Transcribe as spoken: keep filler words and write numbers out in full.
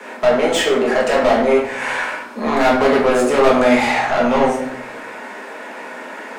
поменьше, или хотя бы они были бы сделаны, ну,